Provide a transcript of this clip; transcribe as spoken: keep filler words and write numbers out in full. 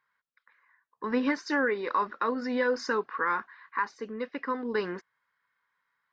The history of Oziosopra has significant links to the Greek mythology.